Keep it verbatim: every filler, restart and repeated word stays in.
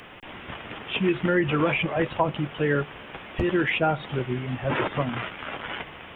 She is married to Russian ice hockey player Petr Schastlivy and has a son.